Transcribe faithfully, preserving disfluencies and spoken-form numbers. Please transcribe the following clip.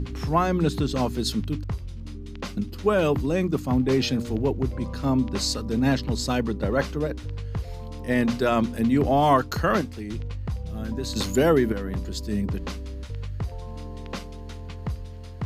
Prime Minister's office from two thousand twelve, laying the foundation for what would become the, the National Cyber Directorate. And um, and you are currently, uh, and this is very, very interesting, the